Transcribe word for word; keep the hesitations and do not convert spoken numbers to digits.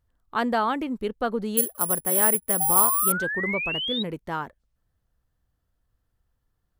அந்த ஆண்டின் பிற்பகுதியில் அவர் தயாரித்த பா என்ற குடும்ப படத்தில் நடித்தார்.